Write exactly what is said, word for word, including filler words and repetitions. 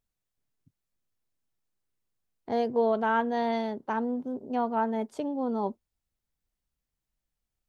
그리고 나는 남녀 간의 친구는 없,